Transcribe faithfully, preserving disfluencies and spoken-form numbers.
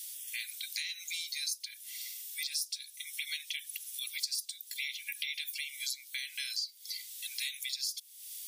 and then we just uh, we just implemented or we just created a data frame using pandas, and then we just